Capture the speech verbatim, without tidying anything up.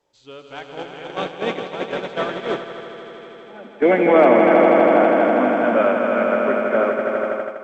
Uh, back home in Las Vegas. Hi, Dennis. How are you? Doing well. I want to have a, a quick uh,